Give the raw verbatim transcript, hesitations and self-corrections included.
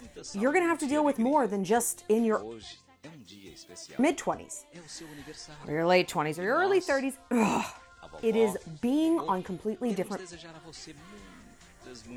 you're going to have to deal with more than just in your mid-twenties, or your late twenties, or your early thirties. Ugh. It is being on completely different